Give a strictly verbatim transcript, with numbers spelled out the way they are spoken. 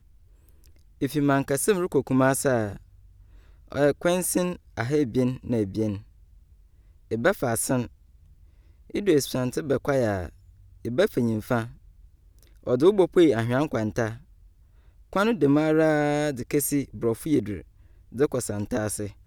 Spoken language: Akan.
Efi Mankasam rokɔ Kumasi a, ɔyɛ kwansin ahaebien na ebien. Ɛbɛfa Asan. Edu Asubantse Bekwai a, ɛbɛfa nyimfa. Ɔdze wo bopue Ahwea Nkwanta. Kwan no da mu ara dze kesi Borɔfo Yedur dze kɔ Santa Ase.